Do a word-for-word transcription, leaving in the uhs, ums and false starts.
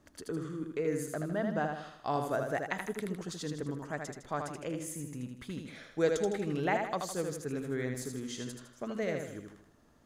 who is a member of the African Christian Democratic Party, A C D P. We're talking lack of service delivery and solutions from their view.